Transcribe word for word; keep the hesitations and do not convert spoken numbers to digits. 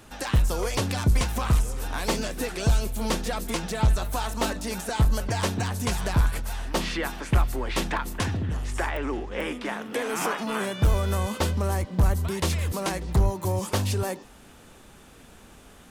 So ain't clap it fast. And it not take long for me drop it jazz. I fast my jigs off my dark, that is dark. She have to stop when she tap that. Style low, hey girl. Tell her something you don't know. Me like bad bitch, me like go-go. She like